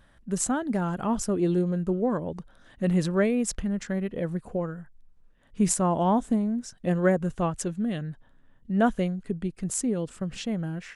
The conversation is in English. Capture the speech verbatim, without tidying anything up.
The sun god also illumined the world, and his rays penetrated every quarter. He saw all things and read the thoughts of men. Nothing could be concealed from Shamash,